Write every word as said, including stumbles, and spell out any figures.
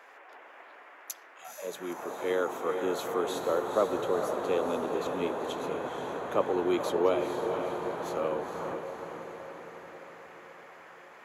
as we prepare for his first start, probably towards the tail end of this meet, which is a couple of weeks away. So